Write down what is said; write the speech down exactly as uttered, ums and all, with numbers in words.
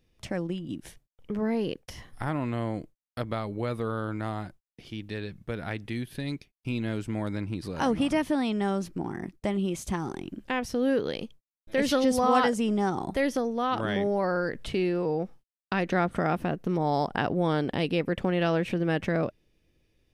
to leave. Right. I don't know about whether or not he did it, but I do think he knows more than he's letting Oh, he on. definitely knows more than he's telling. Absolutely. There's it's a just lot, what does he know? There's a lot right. more to I dropped her off at the mall at one. I gave her twenty dollars for the metro.